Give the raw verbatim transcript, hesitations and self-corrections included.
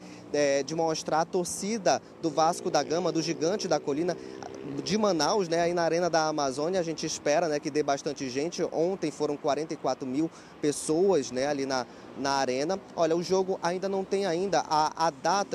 é, de mostrar a torcida do Vasco da Gama, do Gigante da Colina, de Manaus, né, aí na Arena da Amazônia. A gente espera, né, que dê bastante gente. Ontem foram quarenta e quatro mil pessoas, né, ali na, na arena. Olha, o jogo ainda não tem ainda a, a data